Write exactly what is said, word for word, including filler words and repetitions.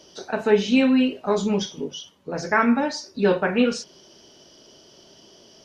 Afegiu-hi els musclos, les gambes i el pernil.